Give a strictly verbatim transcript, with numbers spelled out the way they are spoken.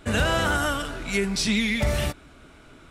眼睛。